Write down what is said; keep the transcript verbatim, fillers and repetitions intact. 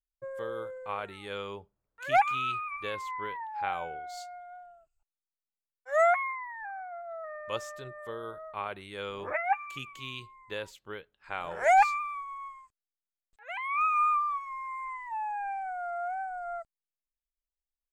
Fur audio. Kiki desperate howls. Bustin' Fur audio. Kiki desperate howls.